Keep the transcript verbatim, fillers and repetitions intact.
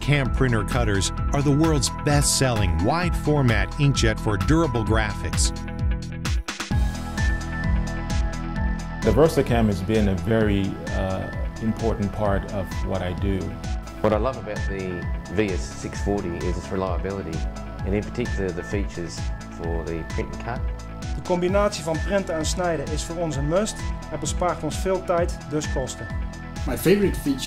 CAM printer cutters are the world's best-selling wide-format inkjet for durable graphics. The VersaCAM has been a very uh, important part of what I do. What I love about the V S six forty is its reliability, and in particular the features for the print and cut. De combinatie van printen en snijden is voor ons een must. Het bespaart ons veel tijd, dus kosten. My favorite feature